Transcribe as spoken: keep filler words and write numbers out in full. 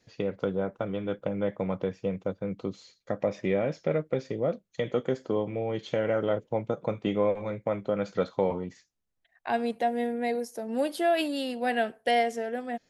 Cierto, ya también depende de cómo te sientas en tus capacidades, pero pues igual, siento que estuvo muy chévere hablar con- contigo en cuanto a nuestros hobbies. A mí también me gustó mucho y bueno, te deseo lo mejor.